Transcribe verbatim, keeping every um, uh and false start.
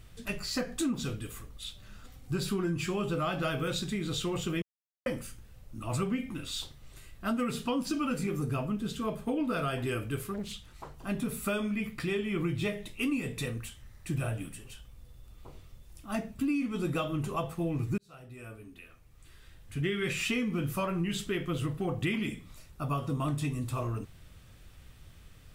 acceptance of difference. This rule ensures that our diversity is a source of strength, not a weakness. And the responsibility of the government is to uphold that idea of difference and to firmly, clearly reject any attempt to dilute it. I plead with the government to uphold this idea of India. Today we are shamed when foreign newspapers report daily about the mounting intolerance.